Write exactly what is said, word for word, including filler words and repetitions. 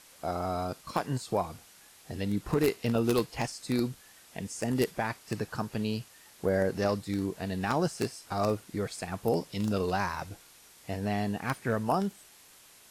uh, cotton swab, and then you put it in a little test tube and send it back to the company where they'll do an analysis of your sample in the lab. And then after a month,